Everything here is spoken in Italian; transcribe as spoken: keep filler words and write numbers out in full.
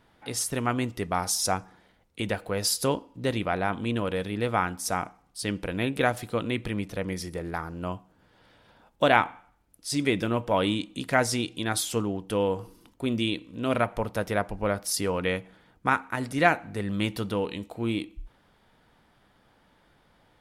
estremamente bassa e da questo deriva la minore rilevanza, sempre nel grafico, nei primi tre mesi dell'anno. Ora si vedono poi i casi in assoluto, quindi non rapportati alla popolazione, ma al di là del metodo in cui